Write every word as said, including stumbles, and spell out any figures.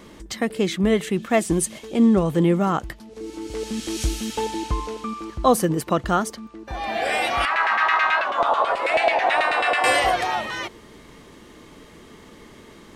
Turkish military presence in northern Iraq. Also in this podcast,